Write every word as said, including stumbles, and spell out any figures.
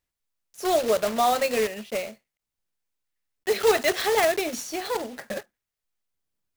做我的猫那个人谁？对，我觉得他俩有点像。